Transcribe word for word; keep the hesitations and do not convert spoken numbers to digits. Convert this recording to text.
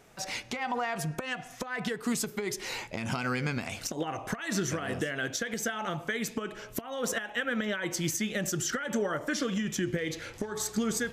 Gamma Labs, B A M F, Five Gear Crucifix, and Hunter M M A. It's a lot of prizes right there. Now check us out on Facebook, follow us at M M A I T C, and subscribe to our official YouTube page for exclusive